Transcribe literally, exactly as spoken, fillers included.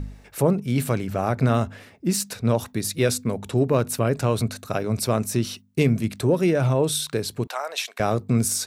Von Evali Wagner ist noch bis ersten Oktober zweitausenddreiundzwanzig im Victoriahaus des Botanischen Gartens